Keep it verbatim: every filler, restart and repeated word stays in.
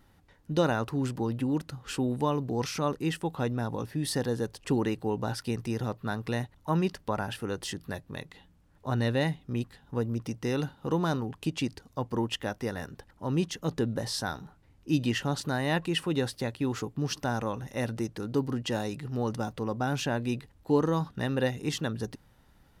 Darált húsból gyúrt, sóval, borssal és fokhagymával fűszerezett csórékolbászként írhatnánk le, amit parázs fölött sütnek meg. A neve, mik vagy mititél, románul kicsit, aprócskát jelent. A mics a többes szám. Így is használják és fogyasztják jó sok mustárral, Erdélytől Dobrudzsáig, Moldvától a Bánságig, korra, nemre és nemzeti